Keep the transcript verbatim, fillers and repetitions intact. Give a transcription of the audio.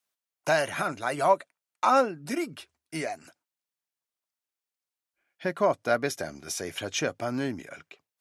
Där handlar jag aldrig igen. Hekata bestämde sig för att köpa ny mjölk.